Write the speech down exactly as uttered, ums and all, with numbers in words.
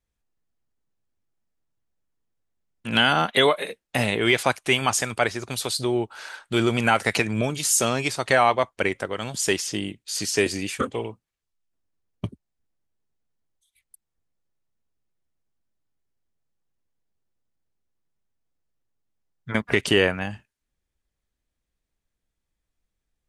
Não, eu, é, eu ia falar que tem uma cena parecida como se fosse do, do Iluminado, que é aquele monte de sangue, só que é água preta. Agora eu não sei se, se isso existe, eu tô. O que que é, né?